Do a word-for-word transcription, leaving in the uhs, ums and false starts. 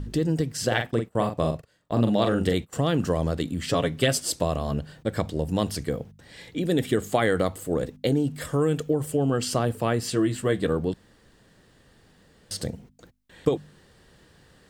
didn't exactly crop up on the modern-day crime drama that you shot a guest spot on a couple of months ago. Even if you're fired up for it, any current or former sci-fi series regular will... But